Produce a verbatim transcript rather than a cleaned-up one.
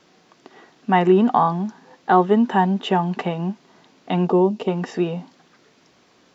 Mylene Ong Alvin Tan Cheong Kheng and Goh Keng Swee